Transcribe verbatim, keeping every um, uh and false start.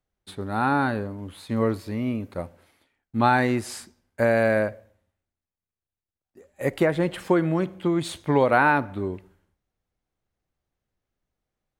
Ah, é um senhorzinho e tal. Mas é, é que a gente foi muito explorado